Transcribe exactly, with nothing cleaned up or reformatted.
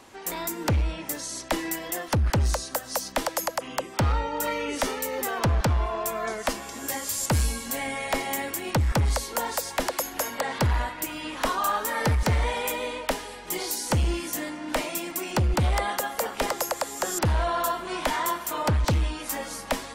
And may the spirit of Christmas be always in our hearts. Let's sing Merry Christmas and a happy holiday. This season may we never forget the love we have for Jesus.